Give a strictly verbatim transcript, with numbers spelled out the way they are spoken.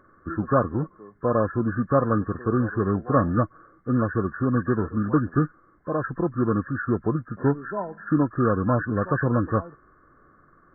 su cargo para solicitar la interferencia de Ucrania en las elecciones de dos mil veinte para su propio beneficio político, sino que además la Casa Blanca